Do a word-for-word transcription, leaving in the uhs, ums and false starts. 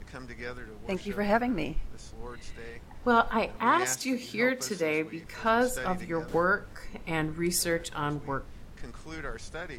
come together to worship. Thank you for having me. This Lord's Day. Well, I we asked you here today because of your together. work and research on work conclude our study